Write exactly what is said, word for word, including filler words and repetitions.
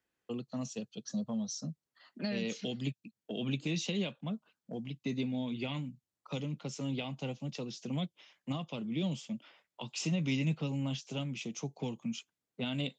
ağırlıkla nasıl yapacaksın? Yapamazsın. Evet. Ee, oblik, oblikleri şey yapmak, oblik dediğim o yan karın kasının yan tarafını çalıştırmak ne yapar biliyor musun? Aksine belini kalınlaştıran bir şey. Çok korkunç. Yani